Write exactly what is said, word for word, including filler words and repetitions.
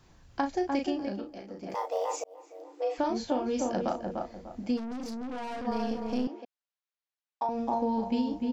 After taking a look at the database, we found stories about, about Denise Phua Lay Peng, Ong Koh Bee,